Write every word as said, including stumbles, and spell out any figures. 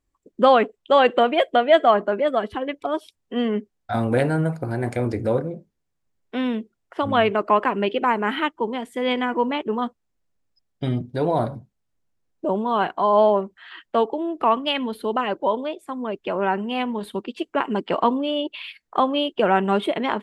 Rồi, rồi, tớ biết, tớ biết rồi, tớ biết rồi, Charlie Puth. Ừ. À, con bé nó nó có khả năng cao hơn tuyệt đối đấy. Ừ. Xong Ừ. rồi nó có cả mấy cái bài mà hát cùng với cả Selena Gomez đúng không? Ừ, đúng rồi. Đúng rồi. Ồ, tớ cũng có nghe một số bài của ông ấy, xong rồi kiểu là nghe một số cái trích đoạn mà kiểu ông ấy ông ấy kiểu là nói chuyện với cả